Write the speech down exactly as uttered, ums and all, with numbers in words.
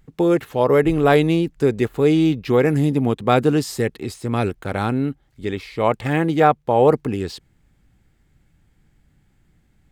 پٲٹھۍ فاروٲرڈنگ لائنہِ تہٕ دفٲعی جوڑٮ۪ن ہٕنٛدۍ مُتبادلہٕ سیٹ استعمال کران ییٚلہِ شارٹ ہینڈ یا پاور پلے یَس